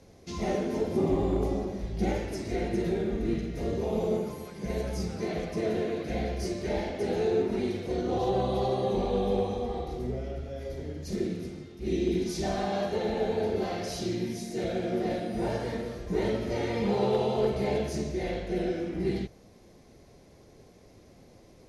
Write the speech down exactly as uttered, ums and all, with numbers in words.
Get together with the Lord. Get together, get together with the Lord. Treat each other like sister and brother. When they all get together with